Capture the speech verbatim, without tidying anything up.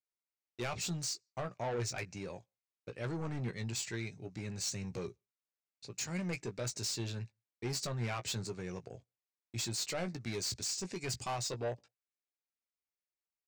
The options aren't always ideal, but everyone in your industry will be in the same boat. So try to make the best decision based on the options available. You should strive to be as specific as possible